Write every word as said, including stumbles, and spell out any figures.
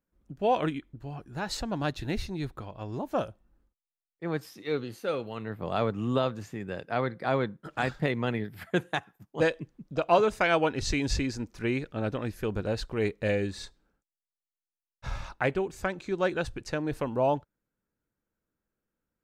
What are you? What? That's some imagination you've got. I love it. It would. It would be so wonderful. I would love to see that. I would. I would. I'd pay money for that one. The, the other thing I want to see in season three, and I don't really feel about this great, is I don't think you like this, but tell me if I'm wrong.